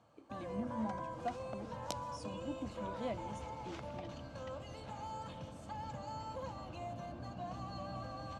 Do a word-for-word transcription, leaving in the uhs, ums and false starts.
Les mouvements du parcours sont beaucoup plus réalistes et fluides.